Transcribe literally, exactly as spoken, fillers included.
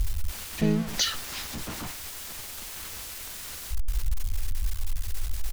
eight,